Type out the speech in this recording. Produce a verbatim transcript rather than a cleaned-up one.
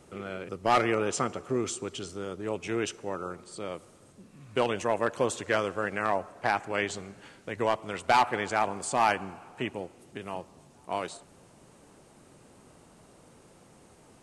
in the, the Barrio de Santa Cruz, which is the, the old Jewish quarter. It's, uh, buildings are all very close together, very narrow pathways, and they go up and there's balconies out on the side, and people, you know, always